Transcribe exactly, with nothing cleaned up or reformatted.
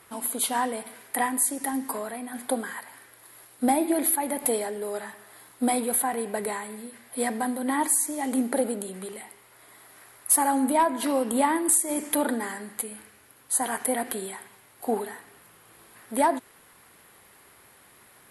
ufficiale transita ancora in alto mare. Meglio il fai da te allora, meglio fare i bagagli e abbandonarsi all'imprevedibile. Sarà un viaggio di anse e tornanti, sarà terapia, cura. Viaggio